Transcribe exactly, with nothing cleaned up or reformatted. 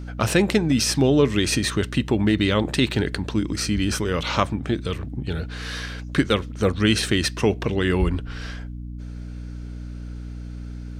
I think in these smaller races where people maybe aren't taking it completely seriously or haven't put their, you know, put their, their race face properly on,